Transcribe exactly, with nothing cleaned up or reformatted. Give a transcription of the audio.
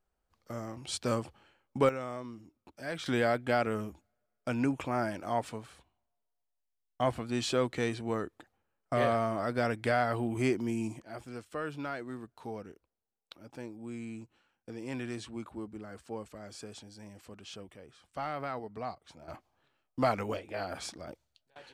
um, stuff. But um, actually, I got a a new client off of off of this showcase work. Yeah. Uh, I got a guy who hit me after the first night we recorded. I think we at the end of this week we'll be like four or five sessions in for the showcase. Five hour blocks now. By the way, guys, like